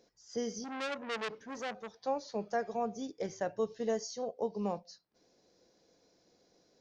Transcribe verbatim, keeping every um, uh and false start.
Ses immeubles les plus importants sont agrandis et sa population augmente.